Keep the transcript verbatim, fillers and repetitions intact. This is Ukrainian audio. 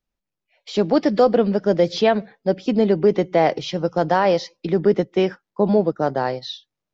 Щоб бути добрим викладачем, необхідно любити те, що викладаєш, і любити тих, кому викладаєш.